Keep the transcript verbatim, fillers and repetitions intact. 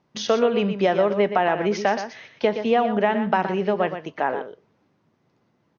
solo limpiador de parabrisas que hacía un gran barrido vertical.